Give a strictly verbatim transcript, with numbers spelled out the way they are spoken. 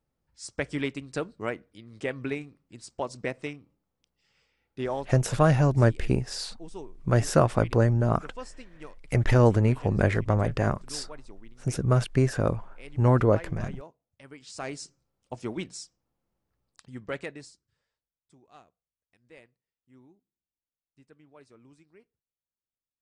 speculating term, right? In gambling, in sports betting, they all... Hence, if I held my peace, myself I blame not, impelled in equal measure by my doubts, since it must be so, nor do I commend. Your average size of your wins. You bracket this two up, and then you determine what is your losing rate,